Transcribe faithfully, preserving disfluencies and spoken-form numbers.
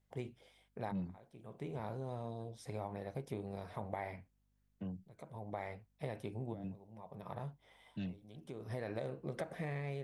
đi, là ừ, ở trường nổi tiếng ở ờ, Sài Gòn này là cái trường ờ, Hồng Bàng, ừ, là cấp Hồng Bàng, hay là trường Nguyễn Huệ ừ, mà quận một nọ đó. ừ, Thì những trường hay là lên, lên cấp hai